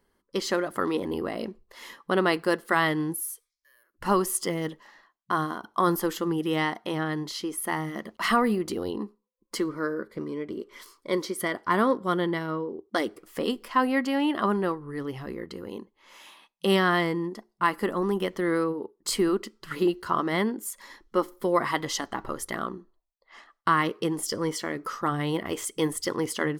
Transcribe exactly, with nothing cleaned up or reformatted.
it showed up for me anyway. One of my good friends posted uh, on social media, and she said, "How are you doing?" to her community. And she said, "I don't want to know like fake how you're doing. I want to know really how you're doing." And I could only get through two to three comments before I had to shut that post down. I instantly started crying. I instantly started